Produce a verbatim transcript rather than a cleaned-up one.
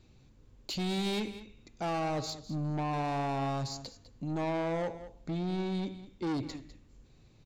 Tears must not be it.